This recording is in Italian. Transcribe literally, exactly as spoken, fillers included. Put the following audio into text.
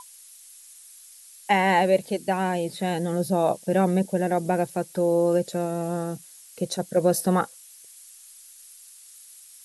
Eh, perché dai, cioè, non lo so, però a me quella roba che ha fatto che c'ha che c'ha proposto ma